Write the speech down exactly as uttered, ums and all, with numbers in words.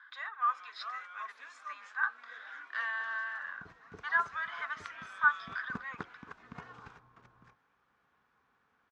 vazgeçti böyle bir isteğinden. Ee, biraz böyle hevesimiz sanki kırılıyor gibi.